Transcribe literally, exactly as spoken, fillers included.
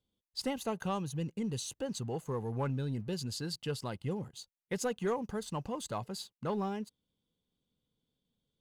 Stamps dot com has been indispensable for over one million businesses just like yours. It's like your own personal post office, no lines,